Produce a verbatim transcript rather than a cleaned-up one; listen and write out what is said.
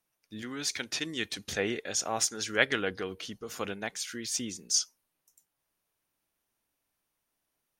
Lewis continued to play as Arsenal's regular goalkeeper for the next three seasons.